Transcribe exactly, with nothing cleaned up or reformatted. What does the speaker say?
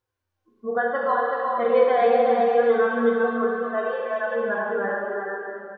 Bukatzeko, erietxa egiten zion emakumezko politikari ezagun berri bat.